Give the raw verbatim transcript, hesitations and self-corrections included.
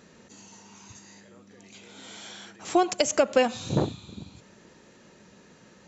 фонд скп